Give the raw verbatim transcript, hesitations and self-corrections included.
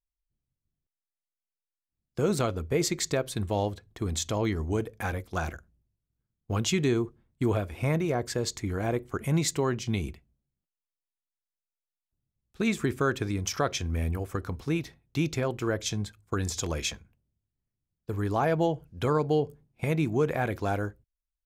Those are the basic steps involved to install your wood attic ladder. Once you do, you will have handy access to your attic for any storage you need. Please refer to the instruction manual for complete, detailed directions for installation. The reliable, durable, handy wood attic ladder